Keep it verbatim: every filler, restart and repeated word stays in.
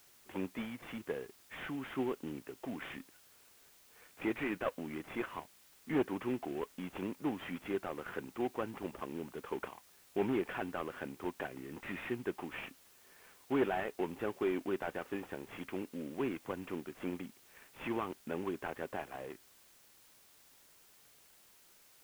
听第一期的书说你的故事。截至到五月七号，阅读中国已经陆续接到了很多观众朋友们的投稿，我们也看到了很多感人至深的故事。未来我们将会为大家分享其中五位观众的经历，希望能为大家带来